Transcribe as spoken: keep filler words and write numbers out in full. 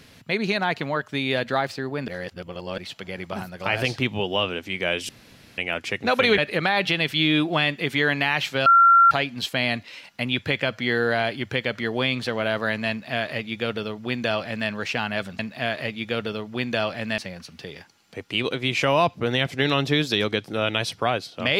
Maybe he and I can work the uh, drive-through window area with a loaded spaghetti behind the glass. I think people will love it if you guys hang out chicken. Nobody finger. would imagine if you went if you're in Nashville, Titans fan, and you pick up your uh, you pick up your wings or whatever, and then uh, and you go to the window, and then Rashaan Evans, and, uh, and you go to the window, and then hands them to you. People, if you show up in the afternoon on Tuesday, you'll get a nice surprise. So. Maybe.